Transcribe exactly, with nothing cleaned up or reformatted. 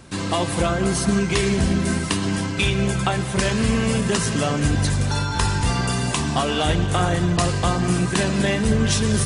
Auf Reisen gehen in ein fremdes Land, allein einmal andere Menschen